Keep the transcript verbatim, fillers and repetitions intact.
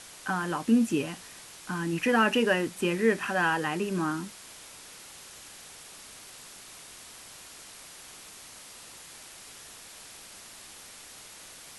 呃，老兵节，呃，你知道这个节日它的来历吗？